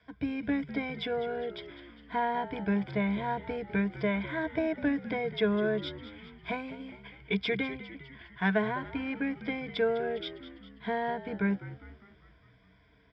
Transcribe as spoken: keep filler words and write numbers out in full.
Happy birthday, George. Happy birthday, happy birthday, happy birthday, George. Hey, it's your day. Have a happy birthday, George. Happy birthday.